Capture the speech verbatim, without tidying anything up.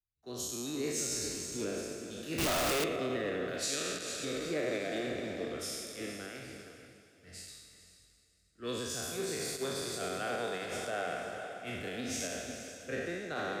construir esas estructuras y qué papel tiene la educación, y aquí agregaría un punto más, el maestro. Los desafíos expuestos a lo largo de esta entrevista pretenden